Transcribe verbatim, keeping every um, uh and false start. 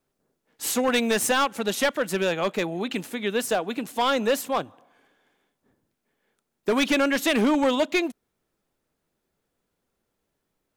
sorting this out for the shepherds. They'd be like, okay, well, we can figure this out. We can find this one. That we can understand who we're looking for.